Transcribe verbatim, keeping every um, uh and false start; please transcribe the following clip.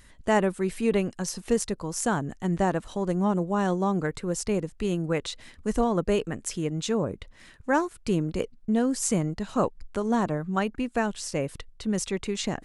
that of refuting a sophistical son, and that of holding on a while longer to a state of being which, with all abatements, he enjoyed, Ralph deemed it no sin to hope the latter might be vouchsafed to Mister Touchett.